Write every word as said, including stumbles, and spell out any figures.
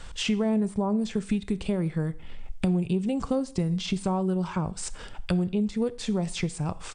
She ran as long as her feet could carry her, and when evening closed in, she saw a little house, and went into it to rest herself.